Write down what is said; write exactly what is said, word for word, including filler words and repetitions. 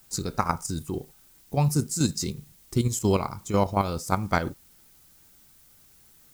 这个大制作，光是置景听说啦就要花了三百五十